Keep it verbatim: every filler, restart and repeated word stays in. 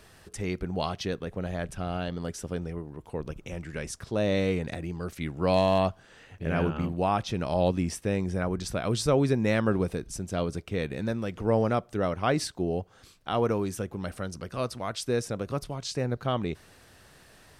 tape and watch it like when I had time and like stuff like that. They would record like Andrew Dice Clay and Eddie Murphy Raw, and yeah. I would be watching all these things, and I would just like I was just always enamored with it since I was a kid. And then like growing up throughout high school, I would always like when my friends would be like, oh, let's watch this, and I'm like, let's watch stand-up comedy.